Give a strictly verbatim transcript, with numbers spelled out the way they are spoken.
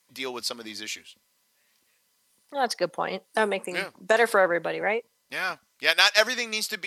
deal with some of these issues. Well, that's a good point. That would make things yeah. better for everybody, right? Yeah. Yeah, not everything needs to be